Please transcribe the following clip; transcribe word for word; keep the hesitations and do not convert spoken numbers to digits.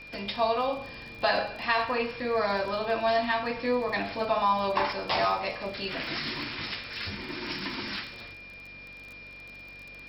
in total, but halfway through, or a little bit more than halfway through, we're going to flip them all over so they all get cooked even.